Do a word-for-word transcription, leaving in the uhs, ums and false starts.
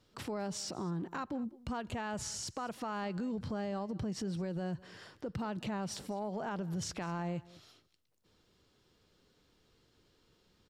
for us on Apple Podcasts, Spotify, Google Play, all the places where the, the podcasts fall out of the sky.